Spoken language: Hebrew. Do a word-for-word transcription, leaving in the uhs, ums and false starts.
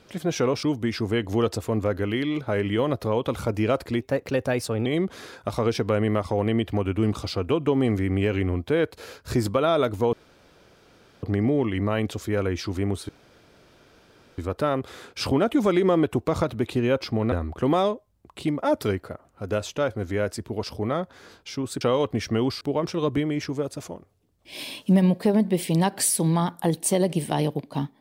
לפני שלוש שוב ביישובי גבול הצפון והגליל העליון התראות על חדירת כלי, כלי טייס עוינים, אחרי שבימים האחרונים התמודדו עם חשדות דומים ועם ירי נ"ט. חיזבאללה על הגבעות ממול, עם עין צופיה ליישובים וסביבתם. שכונת יובלים המטופחת בקריית שמונה, כלומר כמעט ריקה. הדס שטייף מביאה את סיפור השכונה, שהוא שעות נשמעו שפורם של רבים מיישובי הצפון. היא ממוקמת בפינה קסומה על צל הגבעה ירוקה.